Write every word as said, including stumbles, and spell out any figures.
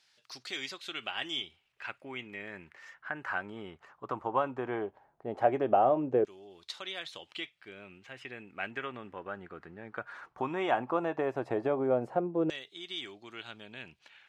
국회 의석수를 많이 갖고 있는 한 당이 어떤 법안들을 그냥 자기들 마음대로 처리할 수 없게끔 사실은 만들어 놓은 법안이거든요. 그러니까 본회의 안건에 대해서 제적의원 삼분의 일이 요구를 하면은